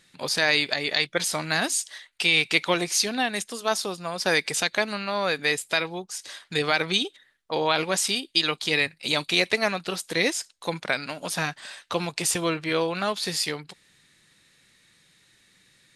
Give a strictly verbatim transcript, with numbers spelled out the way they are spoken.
O sea, hay, hay, hay personas que, que coleccionan estos vasos, ¿no? O sea, de que sacan uno de, de Starbucks de Barbie o algo así y lo quieren. Y aunque ya tengan otros tres, compran, ¿no? O sea, como que se volvió una obsesión